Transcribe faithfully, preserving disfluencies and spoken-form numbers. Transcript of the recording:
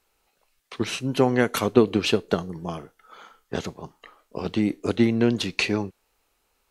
불순종에 가둬두셨다는 말, 여러분 어디 어디 있는지 기억.